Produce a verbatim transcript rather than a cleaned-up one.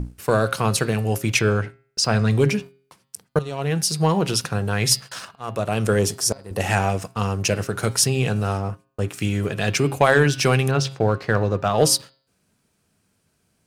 for our concert, and we'll feature sign language for the audience as well, which is kind of nice. Uh, but I'm very excited to have um, Jennifer Cooksey and the Lakeview and Edgewood choirs joining us for Carol of the Bells.